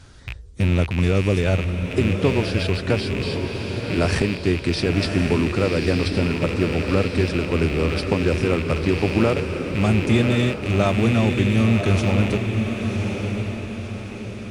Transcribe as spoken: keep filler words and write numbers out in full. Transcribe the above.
En la Comunidad Balear, en todos esos casos, la gente que se ha visto involucrada ya no está en el Partido Popular, que es lo que le corresponde hacer al Partido Popular. Mantiene la buena opinión que en su momento...